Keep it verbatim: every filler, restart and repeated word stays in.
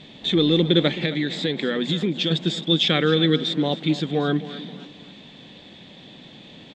to a little bit of a heavier sinker. I was using just a split shot earlier with a small piece of worm.